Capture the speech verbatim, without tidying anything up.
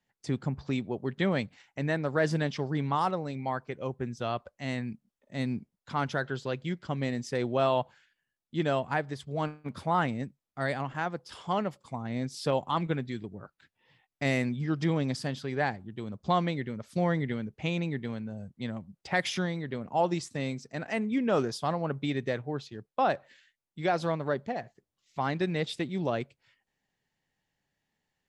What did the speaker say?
to complete what we're doing. And then the residential remodeling market opens up, and, and contractors like you come in and say, well, you know, I have this one client. All right, I don't have a ton of clients, so I'm going to do the work. And you're doing essentially that. You're doing the plumbing, you're doing the flooring, you're doing the painting, you're doing the, you know, texturing, you're doing all these things. And, and you know this, so I don't want to beat a dead horse here, but you guys are on the right path. Find a niche that you like.